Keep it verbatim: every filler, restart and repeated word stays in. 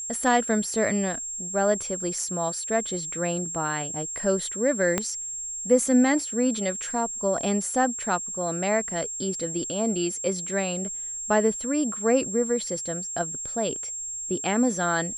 Aside from certain relatively small stretches drained by coast rivers, this immense region of tropical and subtropical America east of the Andes is drained by the three great river systems of the plate, the Amazon,